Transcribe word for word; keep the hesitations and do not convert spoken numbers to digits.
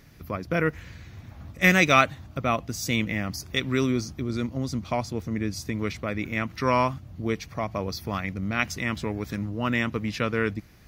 it flies better. And I got about the same amps. It really was, it was almost impossible for me to distinguish by the amp draw which prop I was flying. The max amps were within one amp of each other. The